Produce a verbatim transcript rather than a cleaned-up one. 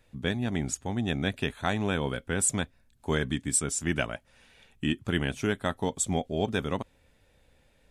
Benjamin spominje neke Heinleove pesme koje bi ti se svidele i primjećuje kako smo ovdje vjerovatno